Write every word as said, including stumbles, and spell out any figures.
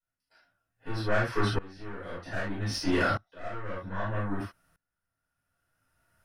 His wife was Wazira of Tagnistia, daughter of Mama Ruf.